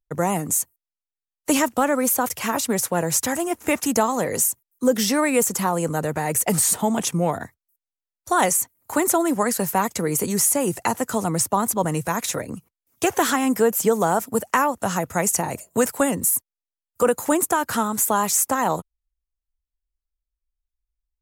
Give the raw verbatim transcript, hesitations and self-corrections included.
brands. They have buttery soft cashmere sweaters starting at fifty dollars, luxurious Italian leather bags, and so much more. Plus, Quince only works with factories that use safe, ethical, and responsible manufacturing. Get the high-end goods you'll love without the high price tag with Quince. Go to quince dot com slash style